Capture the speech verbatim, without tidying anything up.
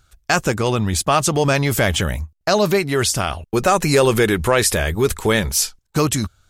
Ethical and responsible manufacturing. Elevate your style without the elevated price tag with Quince. Go to